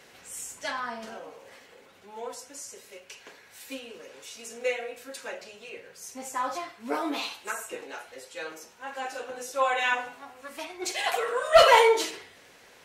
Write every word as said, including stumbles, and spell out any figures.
Style. No, more specific. Feeling. She's married for twenty years. Nostalgia? Romance. Not good enough, Miss Jones. I've got to open the store now. Oh, revenge. Revenge!